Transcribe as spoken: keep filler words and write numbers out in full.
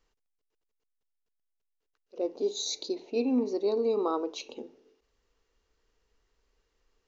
эротический фильм зрелые мамочки